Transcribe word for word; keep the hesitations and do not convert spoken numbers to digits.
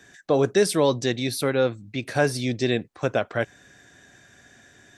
But with this role, did you sort of, because you didn't put that pressure